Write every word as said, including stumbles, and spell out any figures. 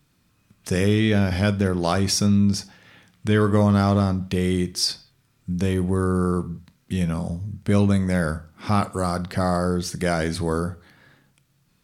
they uh, had their license. They were going out on dates. They were, you know, building their hot rod cars. The guys were.